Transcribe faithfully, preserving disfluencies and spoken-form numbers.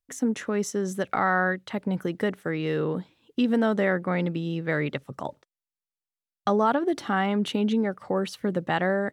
some choices that are technically good for you, even though they are going to be very difficult. A lot of the time, changing your course for the better